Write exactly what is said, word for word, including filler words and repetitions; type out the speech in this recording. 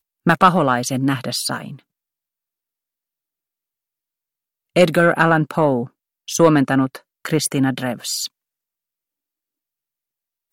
Mä paholaisen nähdä sain. Edgar Allan Poe, suomentanut Christina Drews.